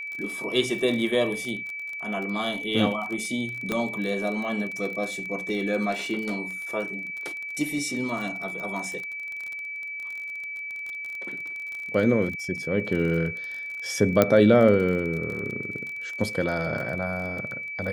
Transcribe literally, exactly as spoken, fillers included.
le froid. Et c'était l'hiver aussi en Allemagne et mmh. en Russie. Donc les Allemands ne pouvaient pas supporter, leurs machines ont difficilement avancé. Ouais, non, c'est c'est vrai que cette bataille-là, euh, je pense qu'elle a, elle a, elle a